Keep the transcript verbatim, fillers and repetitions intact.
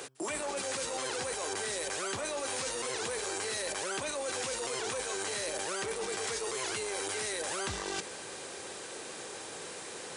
Wiggle, wiggle, wiggle, wiggle, wiggle, yeah. Wiggle, wiggle, wiggle, wiggle, wiggle, yeah. Wiggle, wiggle, wiggle, wiggle, wiggle, yeah. Wiggle, wiggle, wiggle, wiggle, yeah, yeah.